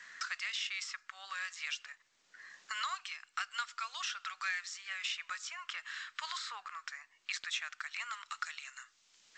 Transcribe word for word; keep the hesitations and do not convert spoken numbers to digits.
подходящиеся полы одежды. Ноги, одна в калоше, другая в зияющей ботинке, полусогнуты и стучат коленом о колено.